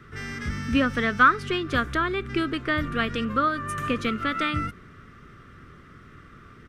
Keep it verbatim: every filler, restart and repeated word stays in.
We offer a vast range of toilet, cubicle, writing boards, kitchen fittings,